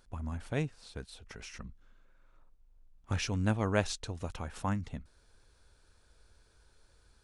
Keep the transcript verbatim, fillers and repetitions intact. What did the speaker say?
By my faith, said Sir Tristram, I shall never rest till that I find him.